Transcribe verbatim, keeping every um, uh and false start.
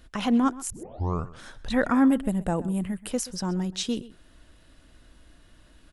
I had not seen her, but her arm had been about me and her kiss was on my cheek.